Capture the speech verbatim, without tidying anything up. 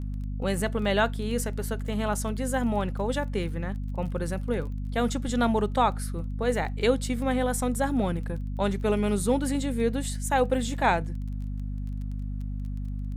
Um exemplo melhor que isso é a pessoa que tem relação desarmônica, ou já teve, né? Como, por exemplo, eu. Que é um tipo de namoro tóxico? Pois é, eu tive uma relação desarmônica, onde pelo menos um dos indivíduos saiu prejudicado.